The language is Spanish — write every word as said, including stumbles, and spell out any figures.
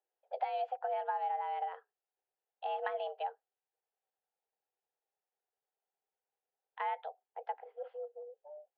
Yo también hubiese escogido el babero, la verdad. Es más limpio. Ahora tú, me toca.